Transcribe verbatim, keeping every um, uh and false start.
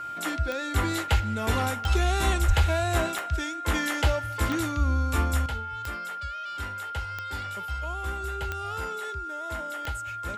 Baby, now I can't help thinking of you, of all the lonely nights.